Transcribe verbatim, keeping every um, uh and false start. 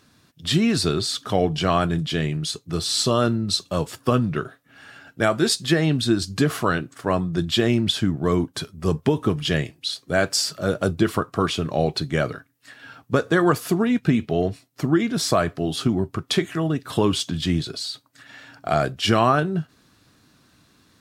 Jesus called John and James the sons of thunder. Now, this James is different from the James who wrote the book of James. That's a, a different person altogether. But there were three people, three disciples who were particularly close to Jesus. Uh, John,